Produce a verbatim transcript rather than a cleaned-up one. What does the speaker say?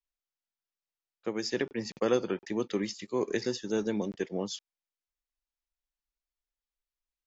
Cabecera y principal atractivo turístico es la ciudad de Montehermoso.